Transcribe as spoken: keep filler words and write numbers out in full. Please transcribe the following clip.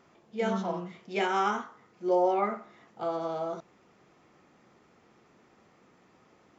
呀好呀 lor uh